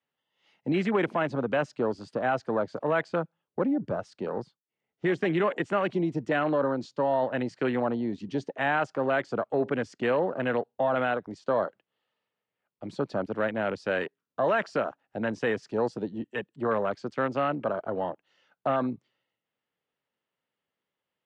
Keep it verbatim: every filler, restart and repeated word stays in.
An easy way to find some of the best skills is to ask Alexa, Alexa, what are your best skills? Here's the thing, you know, it's not like you need to download or install any skill you want to use. You just ask Alexa to open a skill and it'll automatically start. I'm so tempted right now to say, Alexa, and then say a skill so that you, it, your Alexa turns on, but I, I won't. Um,